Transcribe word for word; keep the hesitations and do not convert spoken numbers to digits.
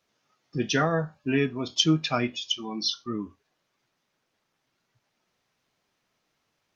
The jar lid was too tight to unscrew.